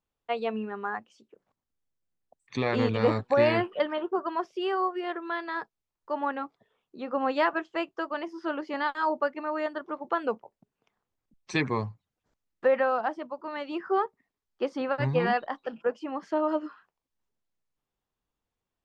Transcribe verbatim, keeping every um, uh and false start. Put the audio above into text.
y a mi mamá, qué sé yo. Claro, Y la después que... él me dijo como, sí, obvio, hermana, cómo no. Y yo como, ya, perfecto, con eso solucionado, ¿para qué me voy a andar preocupando, po? Sí, pues. Pero hace poco me dijo que se iba a quedar hasta el próximo sábado.